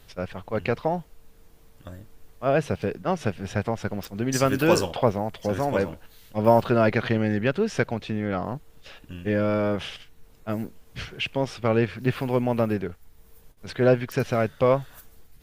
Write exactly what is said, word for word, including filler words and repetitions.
Ça va faire quoi, quatre ans? Ouais. Ouais, ouais, ça fait. Non, ça fait. Attends, ça commence en Ça fait deux mille vingt-deux. trois ans. Trois ans, Ça trois fait ans, trois ouais. ans. On va entrer dans la quatrième année bientôt si ça continue là, hein. Hmm. Et euh, pff, un- pff, je pense par l'eff- l'effondrement d'un des deux. Parce que là, vu que ça s'arrête pas.